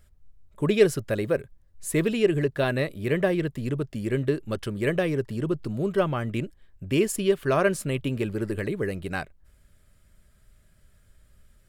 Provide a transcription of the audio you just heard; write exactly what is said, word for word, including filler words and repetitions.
குடியரசுத் தலைவர், செவிலியர்களுக்கான இரண்டாயிரத்து இருபத்து இரண்டு மற்றும் இரண்டாயிரத்து இருபத்து மூன்றாம் ஆண்டின் தேசிய ஃபிளாரன்ஸ் நைட்டிங்கேல் விருதுகளை வழங்கினார்.